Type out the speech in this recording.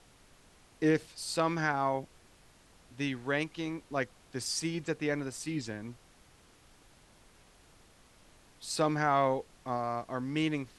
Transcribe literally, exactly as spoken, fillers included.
if somehow the ranking, like the seeds at the end of the season, somehow uh, are meaningful